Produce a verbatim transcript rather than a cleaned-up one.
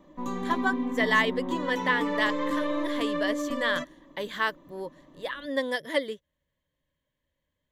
ꯊꯕꯛ ꯆꯂꯥꯏꯕꯒꯤ ꯃꯇꯥꯡꯗ ꯈꯪ ꯍꯩꯕ ꯑꯁꯤꯅ ꯑꯩꯍꯥꯛꯄꯨ ꯌꯥꯝꯅ ꯉꯛꯍꯜꯂꯤ ꯫